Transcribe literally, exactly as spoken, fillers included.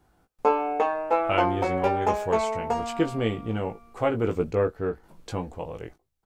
I'm using only the fourth string, which gives me, you know, quite a bit of a darker tone quality.